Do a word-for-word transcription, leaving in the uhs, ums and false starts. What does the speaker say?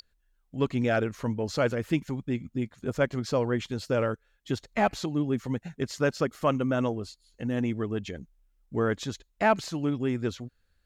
looking at it from both sides. I think the, the, the effective accelerationists that are just absolutely from it's that's like fundamentalists in any religion, where it's just absolutely this